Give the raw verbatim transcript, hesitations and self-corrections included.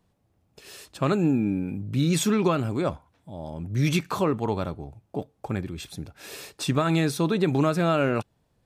저는 미술관 하고요. 어, 뮤지컬 보러 가라고 꼭 권해드리고 싶습니다. 지방에서도 이제 문화생활